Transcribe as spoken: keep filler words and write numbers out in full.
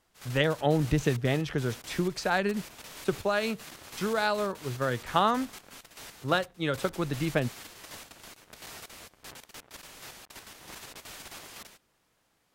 their own disadvantage because they're too excited to play. Drew Allar was very calm. Let, you know, took what the defense